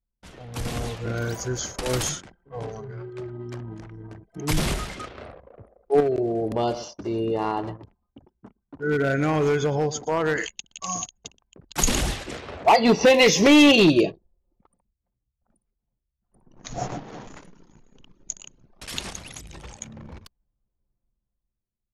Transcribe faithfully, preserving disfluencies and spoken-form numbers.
Oh guys, this force. Oh my god. Oh, Bastian. Dude, I know there's a whole squad right. Oh. Why'd you finish me?